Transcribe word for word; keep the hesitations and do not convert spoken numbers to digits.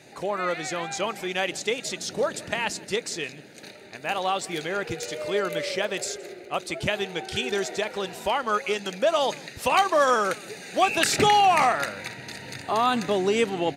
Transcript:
corner of his own zone for the United States. It squirts past Dixon, and that allows the Americans to clear. Misiewicz up to Kevin McKee. There's Declan Farmer in the middle. Farmer with the score! Unbelievable.